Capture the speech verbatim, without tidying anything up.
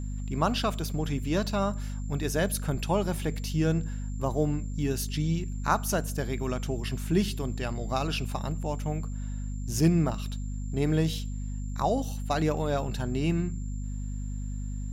Die Mannschaft ist motivierter und ihr selbst könnt toll reflektieren, warum E S G abseits der regulatorischen Pflicht und der moralischen Verantwortung Sinn macht. Nämlich auch, weil ihr euer Unternehmen